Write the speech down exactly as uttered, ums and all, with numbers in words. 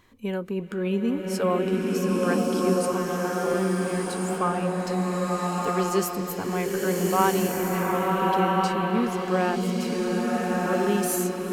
It'll be breathing, so I'll give you some breath cues on how and where to find the resistance that might occur in the body, and then we'll begin to use breath to release